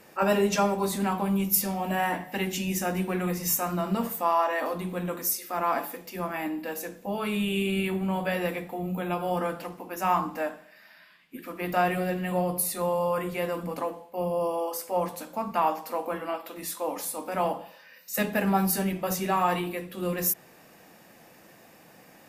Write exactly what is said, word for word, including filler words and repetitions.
avere, diciamo così, una cognizione precisa di quello che si sta andando a fare o di quello che si farà effettivamente. Se poi uno vede che comunque il lavoro è troppo pesante, il proprietario del negozio richiede un po' troppo sforzo e quant'altro, quello è un altro discorso, però se per mansioni basilari che tu dovresti